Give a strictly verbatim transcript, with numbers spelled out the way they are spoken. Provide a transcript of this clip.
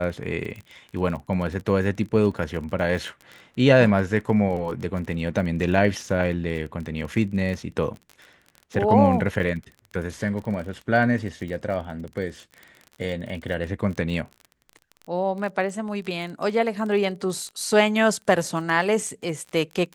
eh, y bueno, como ese, todo ese tipo de educación para eso. Y además de como de contenido también de lifestyle, de contenido fitness y todo. Ser como un Oh, referente. Entonces tengo como esos planes y estoy ya trabajando pues en, en crear ese contenido. oh, me parece muy bien. Oye, Alejandro, y en tus sueños personales, este, ¿qué